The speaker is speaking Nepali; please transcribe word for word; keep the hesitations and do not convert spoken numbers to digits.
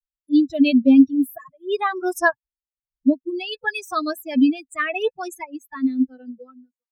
इन्टरनेट ब्याङ्किङ साह्रै राम्रो छ। म कुनै पनि समस्या बिनै चाँडै पैसा स्थानान्तरण गर्न